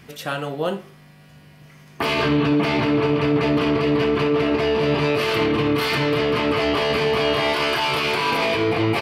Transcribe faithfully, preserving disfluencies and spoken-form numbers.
Channel one.